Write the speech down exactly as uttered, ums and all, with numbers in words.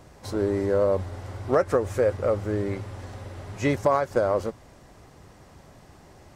The uh, retrofit of the G five thousand.